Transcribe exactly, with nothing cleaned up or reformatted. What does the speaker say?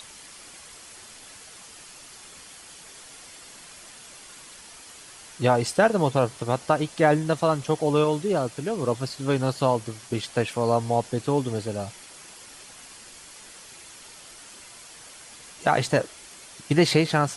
Ya isterdim o tarafta. Hatta ilk geldiğinde falan çok olay oldu ya, hatırlıyor musun? Rafa Silva'yı nasıl aldı Beşiktaş falan muhabbeti oldu mesela. Ya işte bir de şey şansı